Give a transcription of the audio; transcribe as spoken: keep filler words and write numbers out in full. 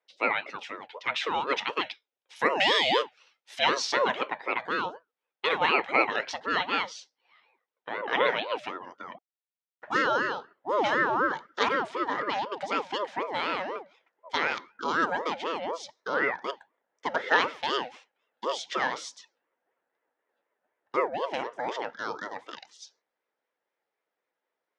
very preferred textual retreat. For me, feels somewhat hypocritical. In a way, Roblox really is. I don't know how you feel about that. Well, no, I don't feel that way because I think for them, that our religions, or like the Baha'i faith, is just a revamped version of all other faiths.